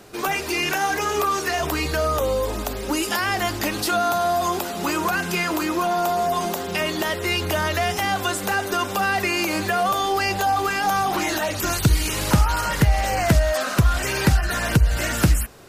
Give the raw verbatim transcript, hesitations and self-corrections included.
Breaking all the rules that we know, we out of control, we rock and we roll, and nothing gonna ever stop the party, you know we going home, we like to see all day, party all night, this is